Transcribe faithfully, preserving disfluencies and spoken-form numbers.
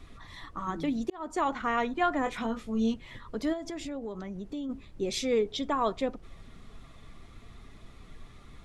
啊，就嗯。一定要叫他呀，一定要给他传福音。我觉得就是我们一定也是知道这